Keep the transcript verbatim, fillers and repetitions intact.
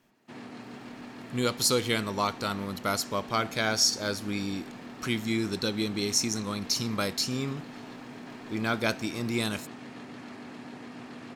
New episode here on the Locked On Women's Basketball Podcast as we preview the W N B A season going team by team. We've now got the Indiana